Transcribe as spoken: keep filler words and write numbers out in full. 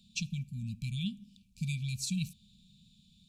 C'è qualcuno però che le relazioni